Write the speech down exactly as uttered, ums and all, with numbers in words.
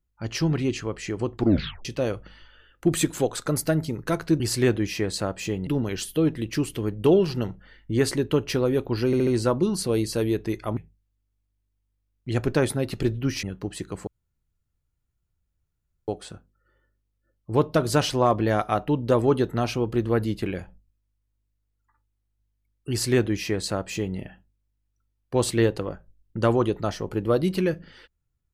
О чем речь вообще? Вот читаю. Пупсик Фокс. Константин, как ты... И следующее сообщение. Думаешь, стоит ли чувствовать должным, если тот человек уже и забыл свои советы, а... Я пытаюсь найти предыдущий от Пупсика Фокса. Вот так зашла, бля, а тут доводят нашего предводителя. И следующее сообщение. После этого доводят нашего предводителя.